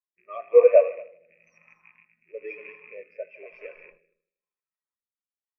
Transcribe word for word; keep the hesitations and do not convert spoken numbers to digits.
do not go to heaven living in sensual sin.